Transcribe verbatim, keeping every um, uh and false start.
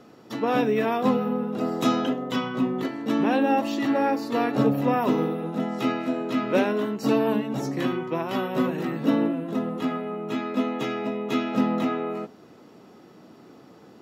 by the hours. My love, she laughs like the flowers Valentines can buy her.